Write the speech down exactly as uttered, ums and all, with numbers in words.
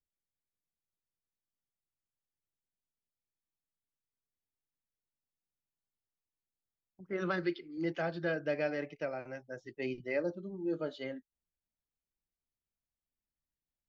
Porque ele vai ver que metade da, da galera que tá lá na, na C P I dela é tudo evangélico.